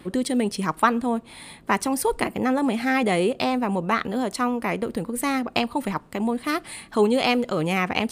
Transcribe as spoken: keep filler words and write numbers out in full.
đầu tư cho mình chỉ học văn thôi. Và trong suốt cả cái năm lớp mười hai đấy, em và một bạn nữa ở trong cái đội tuyển quốc gia, em không phải học cái môn khác. Hầu như em ở nhà và em